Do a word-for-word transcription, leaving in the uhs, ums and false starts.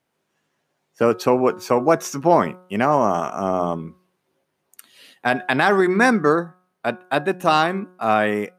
So, so what? So what's the point? You know. Uh, um, and and I remember at at the time I